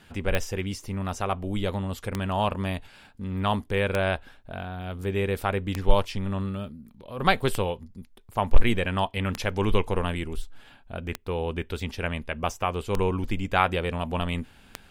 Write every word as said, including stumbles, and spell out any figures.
per essere visti in una sala buia con uno schermo enorme, non per uh, vedere, fare binge watching. Non... Ormai questo fa un po' ridere, no? E non c'è voluto il coronavirus, uh, detto, detto sinceramente, è bastato solo l'utilità di avere un abbonamento